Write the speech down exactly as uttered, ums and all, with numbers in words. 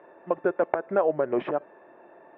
magtatapat na umano siya